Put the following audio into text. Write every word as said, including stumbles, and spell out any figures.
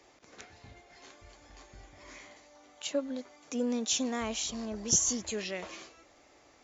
че блядь ты начинаешь меня бесить уже